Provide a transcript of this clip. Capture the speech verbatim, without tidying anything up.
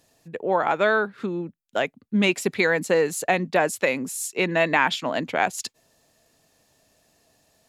or other who like makes appearances and does things in the national interest.